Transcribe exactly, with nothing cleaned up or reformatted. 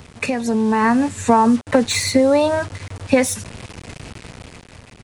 keeps a man from pursuing his